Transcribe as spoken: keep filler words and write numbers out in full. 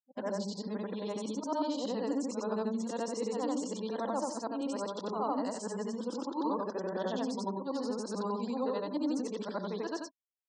Различные мероприятия делали, администрация специалистов и корпорация скопилась, что главное, создать инфраструктуру, которую граждане смогут пользоваться, но ее административный конфликт